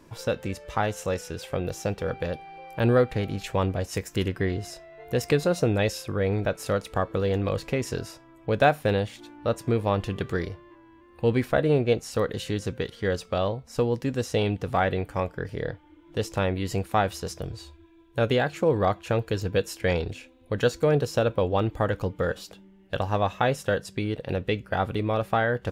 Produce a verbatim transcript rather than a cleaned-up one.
Offset these pie slices from the center a bit, and rotate each one by sixty degrees. This gives us a nice ring that sorts properly in most cases. With that finished, let's move on to debris. We'll be fighting against sort issues a bit here as well, so we'll do the same divide and conquer here, this time using five systems. Now the actual rock chunk is a bit strange. We're just going to set up a one particle burst. It'll have a high start speed and a big gravity modifier to